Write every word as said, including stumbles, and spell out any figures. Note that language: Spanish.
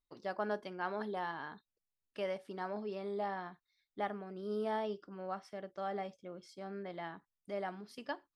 ya cuando tengamos la, que definamos bien la, la armonía y cómo va a ser toda la distribución de la, de la música.